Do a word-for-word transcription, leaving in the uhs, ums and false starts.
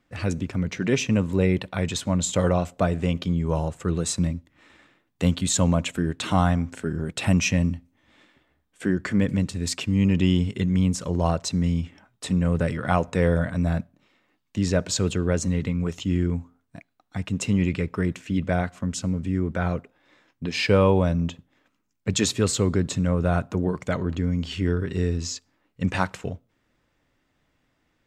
has become a tradition of late, I just want to start off by thanking you all for listening. Thank you so much for your time, for your attention, for your commitment to this community. It means a lot to me to know that you're out there and that these episodes are resonating with you. I continue to get great feedback from some of you about the show, and it just feels so good to know that the work that we're doing here is impactful.